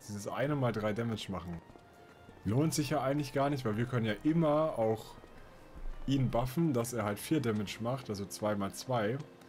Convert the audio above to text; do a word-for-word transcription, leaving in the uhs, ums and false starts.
dieses eine mal drei Damage machen. Lohnt sich ja eigentlich gar nicht, weil wir können ja immer auch ihn buffen, dass er halt vier Damage macht, also zwei mal zwei.